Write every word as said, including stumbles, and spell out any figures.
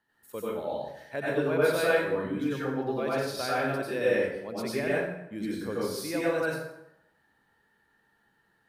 football. Head to the website or use your mobile device to sign up today. Once again, use the code C L N S